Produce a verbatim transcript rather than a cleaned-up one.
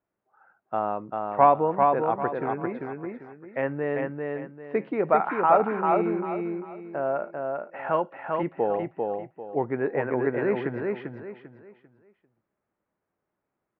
um, um, problems, problems and opportunities, and, opportunities. and then and then thinking about thinking how, about do how do we uh, uh, help help people, people organi and organizations, organizations